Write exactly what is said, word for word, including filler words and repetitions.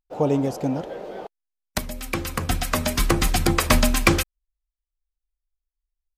खोलेंगे इसके अंदर।